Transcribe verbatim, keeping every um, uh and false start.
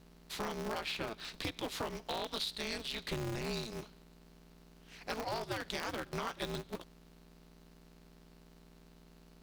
from Russia, people from all the stands you can name. And we're all there gathered, not in the...